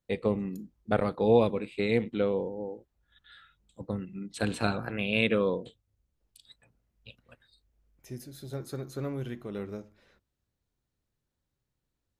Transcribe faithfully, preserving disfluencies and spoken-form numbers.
eh, con barbacoa, por ejemplo, o, o con salsa de habanero. Bien, bueno. Sí, su- su- suena, suena muy rico, la verdad.